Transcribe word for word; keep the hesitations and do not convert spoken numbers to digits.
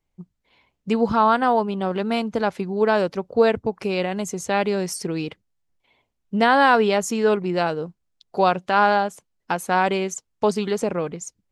Dibujaban abominablemente la figura de otro cuerpo que era necesario destruir. Nada había sido olvidado. Coartadas, azares, posibles errores.